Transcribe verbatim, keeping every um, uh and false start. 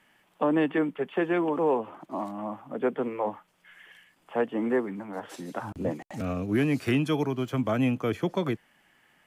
어, 네, 지금 대체적으로 어, 어쨌든 뭐 잘 진행되고 있는 것 같습니다. 네네. 어, 의원님 개인적으로도 좀 많이 그러니까 효과가 있...